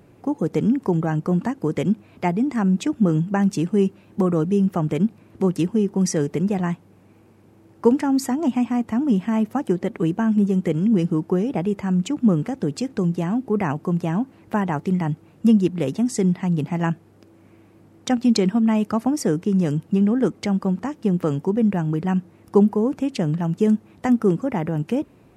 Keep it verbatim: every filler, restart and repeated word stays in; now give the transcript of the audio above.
Quốc hội tỉnh cùng đoàn công tác của tỉnh đã đến thăm chúc mừng Ban Chỉ huy Bộ đội Biên phòng tỉnh, Bộ Chỉ huy Quân sự tỉnh Gia Lai. Cũng trong sáng ngày hai mươi hai tháng mười hai, Phó Chủ tịch Ủy ban Nhân dân tỉnh Nguyễn Hữu Quế đã đi thăm chúc mừng các tổ chức tôn giáo của đạo Công giáo và đạo Tin lành nhân dịp lễ Giáng sinh hai không hai lăm. Trong chương trình hôm nay có phóng sự ghi nhận những nỗ lực trong công tác dân vận của binh đoàn mười lăm, củng cố thế trận lòng dân, tăng cường khối đại đoàn kết,